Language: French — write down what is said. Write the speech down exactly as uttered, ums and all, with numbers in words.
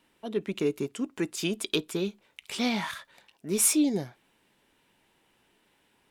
depuis qu'elle était toute petite, était « Claire, dessine ».